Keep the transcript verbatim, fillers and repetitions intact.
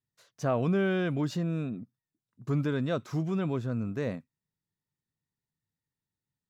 자, 오늘 모신 분들은요, 두 분을 모셨는데